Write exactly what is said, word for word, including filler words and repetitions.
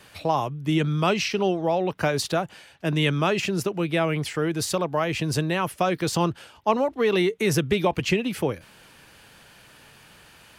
club, the emotional roller coaster and the emotions that we're going through, the celebrations, and now focus on, on what really is a big opportunity for you?